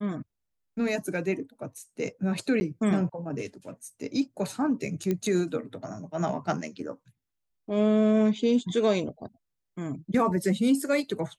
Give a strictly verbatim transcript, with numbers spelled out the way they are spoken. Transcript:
うん。のやつが出るとかっつって、まあ一人何個までとかっつって、いっこ さんてんきゅうきゅう ドルとかなのかなわかんないけど。うーん、品質がいいのかな。うん。いや、別に品質がいいとか、普